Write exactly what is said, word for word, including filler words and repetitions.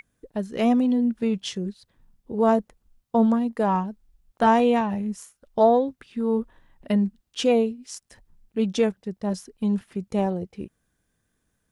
as eminent virtues, what, O my God, thy eyes, all pure and chaste, rejected as infidelity.